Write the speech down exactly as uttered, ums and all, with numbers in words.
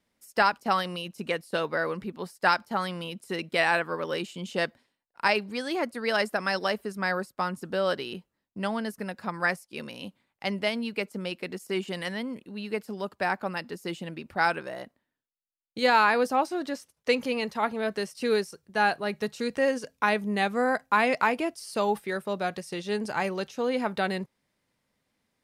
stop telling me to get sober, when people stop telling me to get out of a relationship, I really had to realize that my life is my responsibility. No one is going to come rescue me. And then you get to make a decision, and then you get to look back on that decision and be proud of it. Yeah, I was also just thinking and talking about this too, is that like the truth is I've never, I, I get so fearful about decisions. I literally have done in